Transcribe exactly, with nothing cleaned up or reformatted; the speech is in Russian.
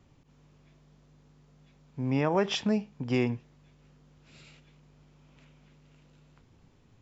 мелочный день